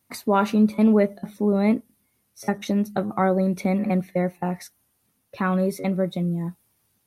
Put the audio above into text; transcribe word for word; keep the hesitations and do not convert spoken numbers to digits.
Washington with affluent sections of Arlington and Fairfax counties in Virginia.